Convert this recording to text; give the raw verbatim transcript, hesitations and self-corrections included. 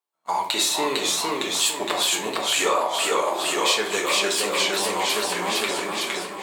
encaissé, encaissé, disproportionné, puis alors, puis alors, puis alors, chef d'accusation, chef d'accusation,